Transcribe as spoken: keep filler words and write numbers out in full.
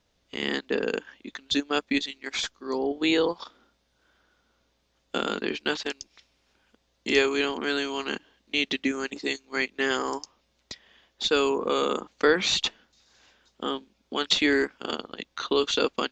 And uh, you can zoom up using your scroll wheel. Uh, there's nothing, yeah, we don't really want to need to do anything right now. So uh, first, um, once you're uh, like close up on